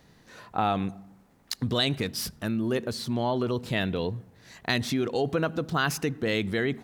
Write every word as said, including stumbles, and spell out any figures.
um, blankets and lit a small little candle, and she would open up the plastic bag very